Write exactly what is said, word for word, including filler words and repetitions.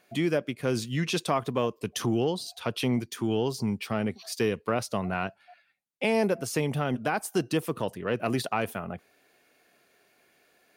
do that because you just talked about the tools, touching the tools and trying to stay abreast on that. And at the same time, that's the difficulty, right? At least I found. Like,